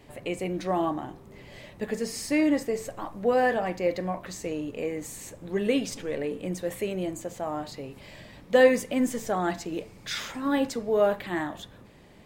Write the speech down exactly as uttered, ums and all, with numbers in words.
is in drama. Because as soon as this word idea, democracy, is released really into Athenian society, those in society try to work out